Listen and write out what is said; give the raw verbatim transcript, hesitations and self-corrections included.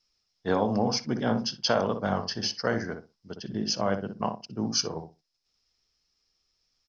He almost began to tell about his treasure, but he decided not to do so.